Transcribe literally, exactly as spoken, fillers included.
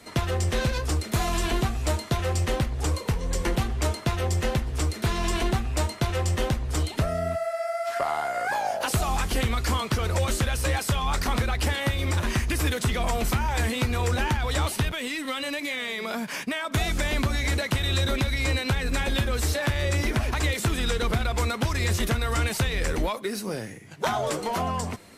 Fireball. I saw, I came, I conquered, or should I say I saw, I conquered, I came. This little chico on fire, he no lie. Well, y'all slipping, he's running the game. Now Big Bang Boogie get that kitty little noogie in a nice, nice little shave. I gave Susie a little pat up on the booty and she turned around and said, walk this way. I was born